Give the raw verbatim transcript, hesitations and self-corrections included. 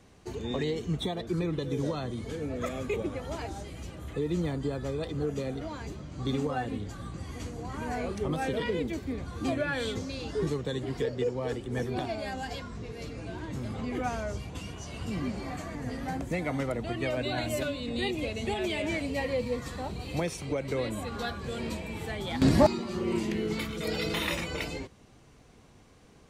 Ore mchara imeruda diriwari. Eri nyandi yagarira imeruda yali diriwari. Amaseke. Diriwari. Nzo butari jukira diriwari imeruda. Diriwari. Nenga mwe bare kujja bari nange. Doni yali eri nyali ekika. Mwesi gwa Doni. Mwesi gwa Doni desire.